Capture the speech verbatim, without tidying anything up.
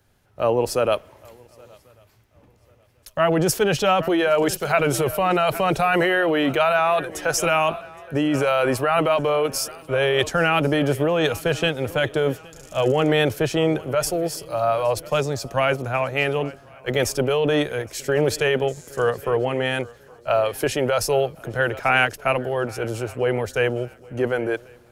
a little setup. All right, we just finished up. We uh, we had a, just a fun uh, fun time here. We got out and tested out these uh, these roundabout boats. They turn out to be just really efficient and effective uh, one-man fishing vessels. Uh, I was pleasantly surprised with how it handled against stability. Extremely stable for for a one-man uh, fishing vessel compared to kayaks, paddleboards. It is just way more stable, given that